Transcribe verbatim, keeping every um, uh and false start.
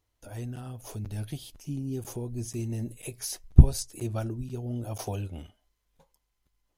einer von der Richtlinie vorgesehenen Ex-post-Evaluierung erfolgen.